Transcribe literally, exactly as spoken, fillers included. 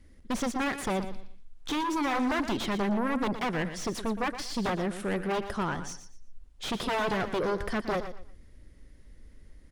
Missus Mott said, James and I loved each other more than ever since we worked together for a great cause. She carried out the old couplet,